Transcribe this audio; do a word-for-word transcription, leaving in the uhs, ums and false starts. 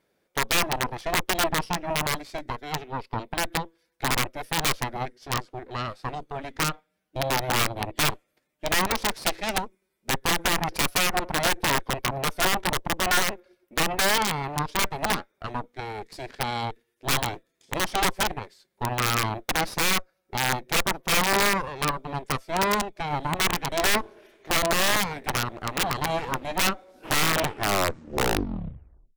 Total, la demasiado peligroso y un análisis de riesgos completo que garantice la, la salud pública y medioambiental. Y lo hemos exigido después de rechazar un proyecto de contaminación que nos proponen donde no se atenía a lo que exige la ley. Hemos sido firmes con la empresa eh, que ha aportado la documentación que le hemos requerido, que la ley obliga a